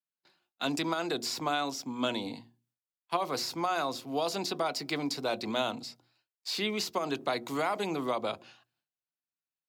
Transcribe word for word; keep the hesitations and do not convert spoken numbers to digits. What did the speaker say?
and demanded Smiles' money. However, Smiles wasn't about to give in to their demands. She responded by grabbing the robber